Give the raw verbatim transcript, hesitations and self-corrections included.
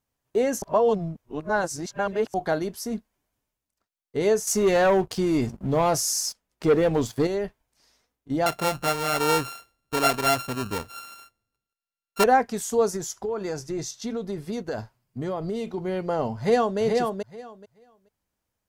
Esse o nazista também Apocalipse. Esse é o que nós queremos ver e acompanhar hoje pela graça de Deus. Será que suas escolhas de estilo de vida, meu amigo, meu irmão, realmente, realmente, realmente, realmente